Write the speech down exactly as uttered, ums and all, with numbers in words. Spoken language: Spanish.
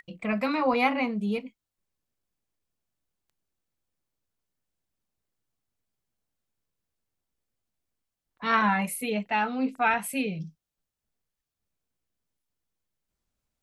Creo que me voy a rendir. Ay, sí, estaba muy fácil.